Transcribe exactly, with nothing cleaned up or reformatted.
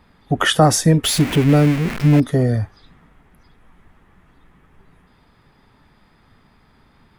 O que está sempre se tornando nunca é.